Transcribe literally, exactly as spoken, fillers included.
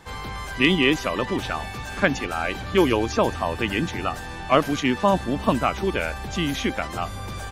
脸也小了不少，看起来又有校草的颜值了，而不是发福胖大叔的既视感了。